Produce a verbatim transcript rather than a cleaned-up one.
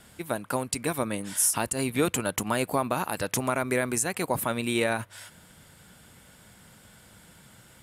even county governments. Hata hivyo, tunatumai kwamba atatuma rambirambi zake kwa familia